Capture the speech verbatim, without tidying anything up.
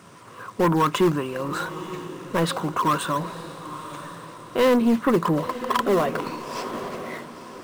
World War Two videos. Nice cool torso. And he's pretty cool. I like him.